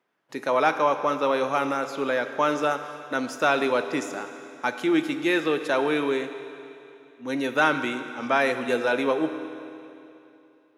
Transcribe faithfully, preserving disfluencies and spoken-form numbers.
Katika waraka wa kwanza wa Yohana sura ya kwanza na mstari wa tisa, hakiwi kigezo cha wewe mwenye dhambi ambaye hujazaliwa upya